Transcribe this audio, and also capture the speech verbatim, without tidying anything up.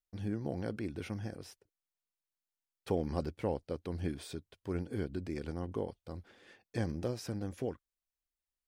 hur många bilder som helst. Tom hade pratat om huset på den öde delen av gatan ända sedan den folk